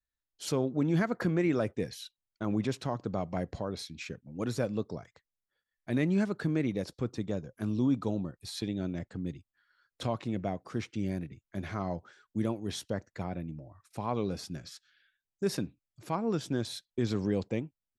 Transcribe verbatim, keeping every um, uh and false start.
So when you have a committee like this, and we just talked about bipartisanship, and what does that look like? And then you have a committee that's put together, and Louis Gohmert is sitting on that committee talking about Christianity and how we don't respect God anymore, fatherlessness. Listen, fatherlessness is a real thing.